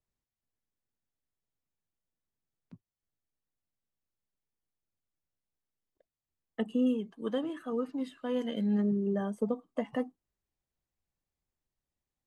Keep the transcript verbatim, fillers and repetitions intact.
اكيد، وده بيخوفني شويه لان الصداقه بتحتاج